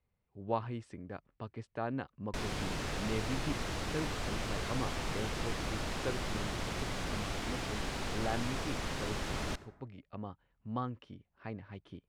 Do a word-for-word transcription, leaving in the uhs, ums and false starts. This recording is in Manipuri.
ꯋꯥꯍꯩꯁꯤꯡꯗ ꯄꯥꯀꯤꯁꯇꯥꯟꯅ ꯃꯈꯣꯏꯒꯤ ꯅꯦꯚꯤꯒꯤ ꯁꯔꯨꯛ ꯇꯪꯈꯥꯏ ꯑꯃ, ꯑꯦꯌꯔꯐꯣꯔꯁꯀꯤ ꯁꯔꯨꯛ ꯑꯃꯁꯨꯡ ꯂꯥꯟꯃꯤꯒꯤ ꯁꯔꯨꯛ ꯄꯨꯊꯣꯛꯄꯒꯤ ꯑꯃ ꯃꯥꯡꯈꯤ ꯍꯥꯏꯅ ꯍꯥꯏꯈꯤ꯫